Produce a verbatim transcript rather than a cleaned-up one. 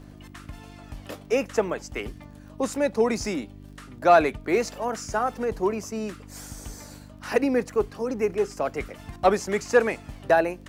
एक चम्मच तेल, उसमें थोड़ी सी गार्लिक पेस्ट और साथ में थोड़ी सी हरी मिर्च को थोड़ी देर के सौटे करें। अब इस मिक्सचर में डालें